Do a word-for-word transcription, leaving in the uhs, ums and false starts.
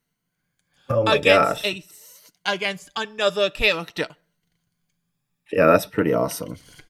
Oh my against gosh. a against another character. Yeah, that's pretty awesome.